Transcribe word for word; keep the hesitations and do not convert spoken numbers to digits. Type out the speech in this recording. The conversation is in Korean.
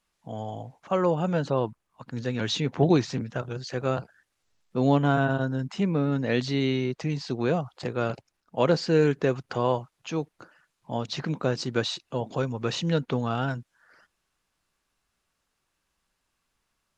어, 팔로우하면서 굉장히 열심히 보고 있습니다. 그래서 제가 응원하는 팀은 엘지 트윈스고요. 제가 어렸을 때부터 쭉 어, 지금까지 몇 시, 어, 거의 뭐 몇십 년 동안